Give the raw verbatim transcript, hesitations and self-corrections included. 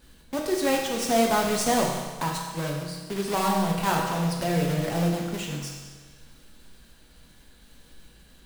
What does Rachel say about herself? Asked Rose, who was lying on a couch almost buried under elegant cushions.